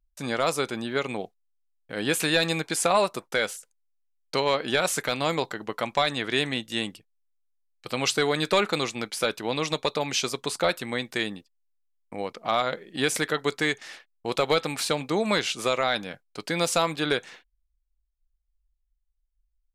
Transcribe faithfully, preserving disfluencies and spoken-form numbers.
ни разу это не вернул. Если я не написал этот тест, то я сэкономил как бы компании время и деньги. Потому что его не только нужно написать, его нужно потом еще запускать и мейнтейнить. Вот. А если как бы ты вот об этом всем думаешь заранее, то ты на самом деле